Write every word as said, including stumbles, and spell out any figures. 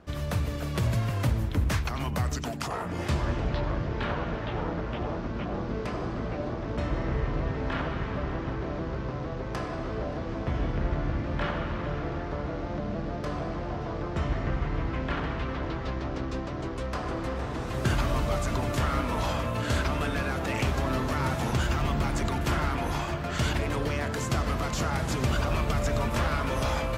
I'm about to go primal. Try to. I'm about to go primal.